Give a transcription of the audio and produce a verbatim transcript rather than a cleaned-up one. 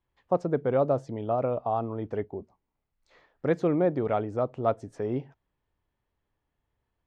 față de perioada similară a anului trecut. Prețul mediu realizat la țiței